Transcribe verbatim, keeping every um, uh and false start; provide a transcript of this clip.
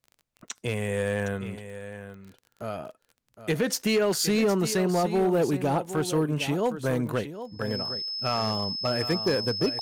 and and uh, if it's D L C on the same level that we got for Sword and Shield, then great, bring it on. Um, but I think the the big